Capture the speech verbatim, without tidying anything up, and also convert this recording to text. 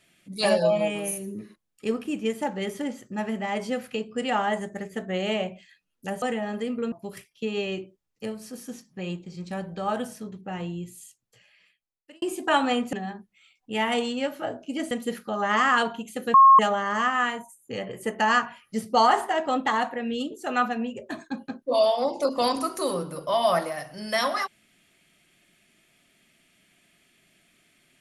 Vamos. Eh, eu queria saber se es na verdade, eu fiquei curiosa para saber das morando em Blumen porque eu sou suspeita, gente, eu adoro o sul do país, principalmente, né. E aí eu fa queria saber se você ficou lá, o que que você foi fazer lá, você você tá disposta a contar para mim, sua nova amiga? Conto, conto tudo. Olha, não é